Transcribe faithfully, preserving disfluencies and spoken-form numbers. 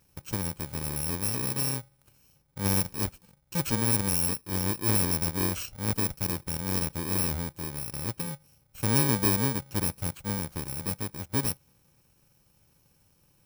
Kicsi normál örülődés motorkeréken vezető olajhűtővel rajta, és a lényegében mindig kerekhetsz mindenféle adatot, és direkt